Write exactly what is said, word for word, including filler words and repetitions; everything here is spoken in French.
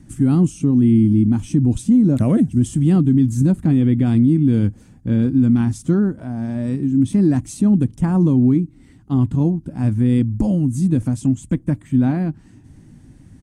influence sur les, les marchés boursiers. Là. Ah oui? Je me souviens en deux mille dix-neuf, quand il avait gagné le, euh, le Master, euh, je me souviens l'action de Callaway, entre autres, avait bondi de façon spectaculaire.